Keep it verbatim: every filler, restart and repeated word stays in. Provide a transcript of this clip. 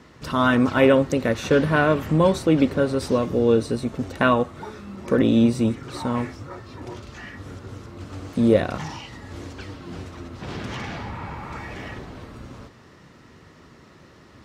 time. I don't think I should have, mostly because this level is, as you can tell, pretty easy, so yeah.